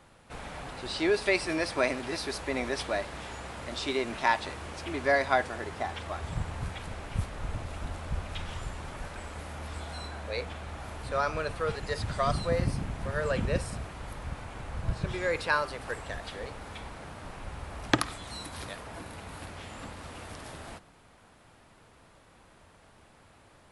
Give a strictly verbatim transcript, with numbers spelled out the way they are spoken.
So she was facing this way and the disc was spinning this way, and she didn't catch it. It's going to be very hard for her to catch. Watch. Wait. So I'm going to throw the disc crossways for her like this. It's going to be very challenging for her to catch. Ready?